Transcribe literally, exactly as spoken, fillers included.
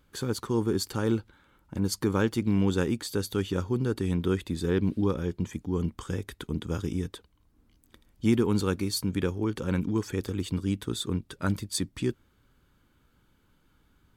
Die Schicksalskurve ist Teil eines gewaltigen Mosaiks, das durch Jahrhunderte hindurch dieselben uralten Figuren prägt und variiert. Jede unserer Gesten wiederholt einen urväterlichen Ritus und antizipiert